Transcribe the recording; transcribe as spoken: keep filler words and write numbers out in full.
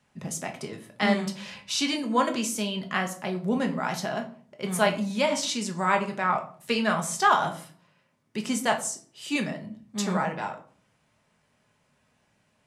perspective. And mm. she didn't want to be seen as a woman writer. It's mm. like, yes, she's writing about female stuff because that's human to mm. write about.